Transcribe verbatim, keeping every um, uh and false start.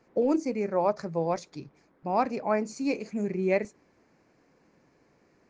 Ons het die raad gewaarsku, maar die A N C ignoreer